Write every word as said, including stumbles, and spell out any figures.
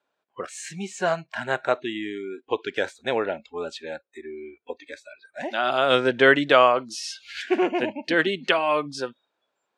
ほら、スミス&田中というポッドキャストね、俺らの友達がやってるポッドキャストあるじゃない？ああ、uh, The Dirty Dogs. The Dirty Dogs of